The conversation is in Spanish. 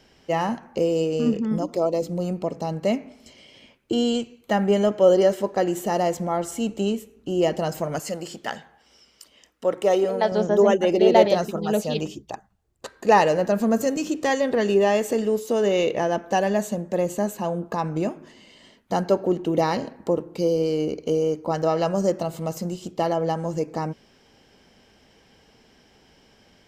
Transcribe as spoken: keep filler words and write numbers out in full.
¿ya? Eh, Ujú. ¿no? Que ahora es muy importante. Y también lo podrías focalizar a Smart Cities y a transformación digital, porque hay Las dos un hacen dual parte degree del de área de transformación tecnología. digital. Claro, la transformación digital en realidad es el uso de adaptar a las empresas a un cambio, tanto cultural, porque eh, cuando hablamos de transformación digital hablamos de cambio